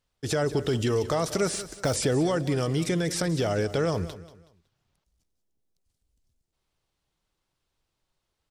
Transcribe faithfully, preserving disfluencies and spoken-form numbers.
E qarku të Gjirokastrës ka sqaruar dinamikën e kësaj ngjarje të rëndë.